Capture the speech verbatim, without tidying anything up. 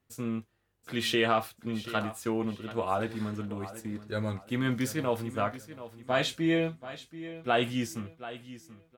klischeehaften Traditionen und Rituale, die man so durchzieht. Ja, Mann. Geh mir ein bisschen auf den Sack. Beispiel, Bleigießen.